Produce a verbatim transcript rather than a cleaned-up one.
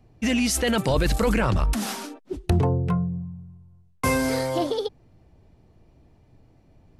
Videli ste napoved programa.